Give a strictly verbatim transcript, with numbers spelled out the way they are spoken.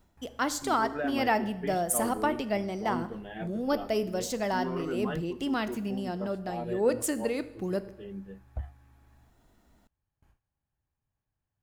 ಈ ಅಷ್ಟು ಆತ್ಮೀಯರಾಗಿದ್ದ ಸಹಪಾಠಿಗಳ್ನೆಲ್ಲ ಮೂವತ್ತೈದು ವರ್ಷಗಳಾದ್ಮೇಲೆ ಭೇಟಿ ಮಾಡ್ತಿದೀನಿ ಅನ್ನೋದ್ನ ಯೋಚ್ಸಿದ್ರೆ ಪುಳಕ್.